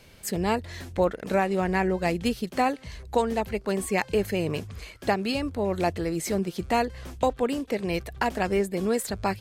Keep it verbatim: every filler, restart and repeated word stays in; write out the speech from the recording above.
por radio análoga y digital con la frecuencia F M, también por la televisión digital o por internet a través de nuestra página